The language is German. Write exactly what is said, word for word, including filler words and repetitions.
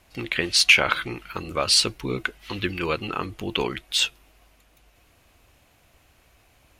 Im Süden grenzt Schachen an Wasserburg und im Norden an Bodolz.